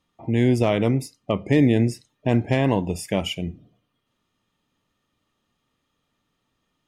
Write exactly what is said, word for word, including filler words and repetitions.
news items, opinions, and panel discussion.